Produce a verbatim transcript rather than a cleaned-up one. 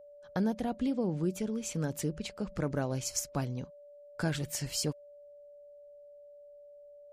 Она торопливо вытерлась и на цыпочках пробралась в спальню. Кажется, все